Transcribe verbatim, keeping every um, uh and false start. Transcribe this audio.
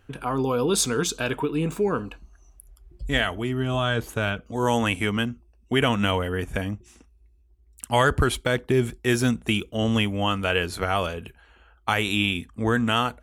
our loyal listeners adequately informed. Yeah, we realize that we're only human. We don't know everything. Our perspective isn't the only one that is valid, that is, we're not